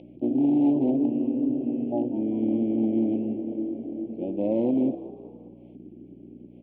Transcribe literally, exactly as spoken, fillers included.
كذلك